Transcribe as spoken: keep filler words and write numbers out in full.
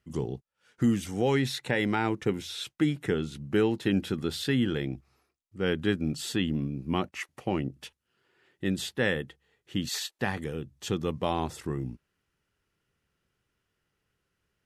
Dougal, whose voice came out of speakers built into the ceiling, there didn't seem much point. Instead, he staggered to the bathroom.